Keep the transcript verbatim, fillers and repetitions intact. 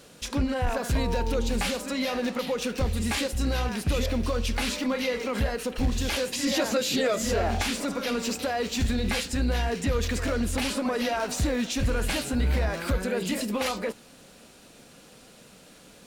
Сосредоточен, постоянно не про почерк, там тут естественно листочком кончик крышки моей отправляется путешествие. Сейчас начнется. Чувствую, пока она чистая, чуть ли не девственная. Девочка скромница, муза моя. Все и что-то раздеться никак. Хоть раз десять была в гостях.